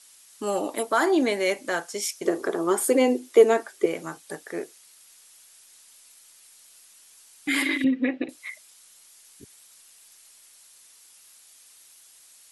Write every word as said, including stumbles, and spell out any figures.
もうやっぱアニメで得た知識だから忘れてなくて、全く。